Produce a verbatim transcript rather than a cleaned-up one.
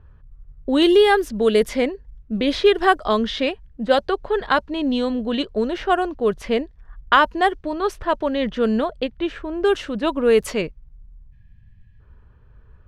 Williams বলেছেন, বেশিরভাগ অংশে, যতক্ষণ আপনি নিয়মগুলি অনুসরণ করছেন, আপনার পুনঃস্থাপনের জন্য একটি সুন্দর সুযোগ রয়েছে।